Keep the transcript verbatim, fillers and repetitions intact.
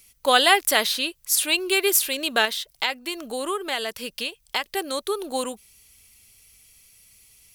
কলার চাষী শ্রীঙ্গেরি শ্রীনিবাস একদিন গরুর মেলা থেকে একটা নতুন গরু